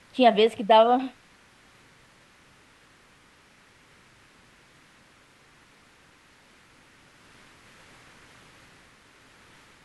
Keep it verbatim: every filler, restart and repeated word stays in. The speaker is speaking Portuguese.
Tinha vezes que dava.